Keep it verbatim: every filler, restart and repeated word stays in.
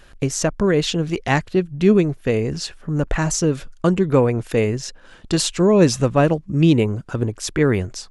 a separation of the active doing phase from the passive undergoing phase destroys the vital meaning of an experience.